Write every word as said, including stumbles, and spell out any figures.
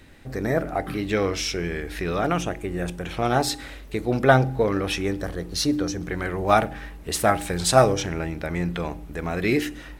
Tener aquellos eh, ciudadanos, aquellas personas que cumplan con los siguientes requisitos. En primer lugar, estar censados en el Ayuntamiento de Madrid,